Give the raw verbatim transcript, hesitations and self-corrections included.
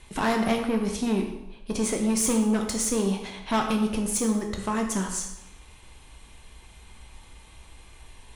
If I am angry with you, it is that you seem not to see how any concealment divides us.